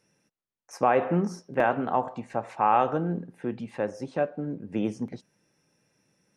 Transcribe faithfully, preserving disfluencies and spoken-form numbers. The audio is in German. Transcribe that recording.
Zweitens werden auch die Verfahren für die Versicherten wesentlich